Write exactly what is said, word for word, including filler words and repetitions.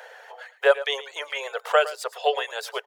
Them being, being in the presence of holiness would